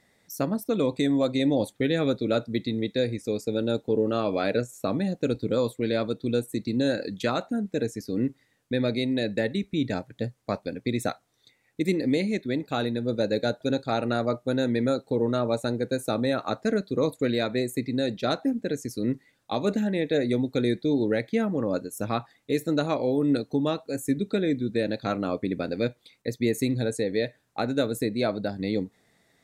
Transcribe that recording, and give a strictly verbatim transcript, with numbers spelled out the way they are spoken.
සමස්ත ලෝකයේම වගේම ඕස්ට්‍රේලියාව තුලත් විටින් විට හිසෝසවන කොරෝනා වෛරස් සමය අතරතුර ඕස්ට්‍රේලියාව තුල සිටින ජාත්‍යන්තර සිසුන් මෙමගින් දැඩි පීඩාවට පත්වන පිරිසක්. ඉතින් මේ හේතුවෙන් කාලිනව වැදගත් වන කාරණාවක් වන මෙම කොරෝනා වසංගත සමය අතරතුර ඕස්ට්‍රේලියාවේ සිටින ජාත්‍යන්තර සිසුන් අවධානයට යොමු කළ යුතු රැකියා මොනවද සහ ඒ සඳහා ඔවුන් කුමක් සිදු කළ යුතුද යන කාරණාව පිළිබඳව එස් බී එස් සිංහල සේවය අද දවසේදී අවධානය යොමු